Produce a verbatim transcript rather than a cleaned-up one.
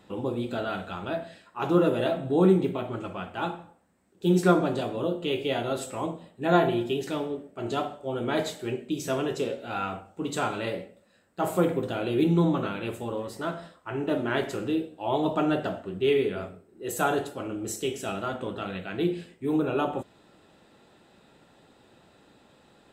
ரொம்ப வீக்காக தான் இருக்காங்க. அதோட வேற போலிங் டிபார்ட்மெண்ட்டில் பார்த்தா கிங்ஸ் லெவன் பஞ்சாப் வரும், கேகேஆர் தான் ஸ்ட்ராங். என்னடா நீ கிங்ஸ் லெவன் பஞ்சாப் போன மேட்ச் டுவெண்ட்டி செவன் வச்சு பிடிச்சாங்களே, டஃப் ஃபைட் கொடுத்தாங்களே, வின்னும் பண்ணாங்களே ஃபோர் ஓவர்ஸ்னால் அந்த மேட்ச் வந்து அவங்க பண்ண தப்பு, டேவி எஸ்ஆர்ஹெச் பண்ண மிஸ்டேக்ஸால் தான் தோத்தாங்களே காண்டி இவங்க நல்லா